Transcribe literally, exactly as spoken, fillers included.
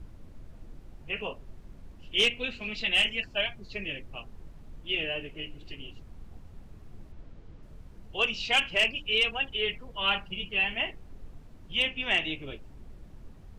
देखो एक कोई फंक्शन है, ये सारा क्वेश्चन दे रखा, ये है देखो क्वेश्चन ये, और इस शर्त है कि ए one A to are three क्या है, ये क्यों है, देखो भाई